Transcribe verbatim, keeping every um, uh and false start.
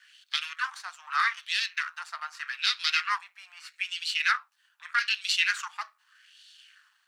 Alors dans ce jour-là, eh bien, dans, dans cette semaine-là, madame a fini mission là, les pas de mission là sont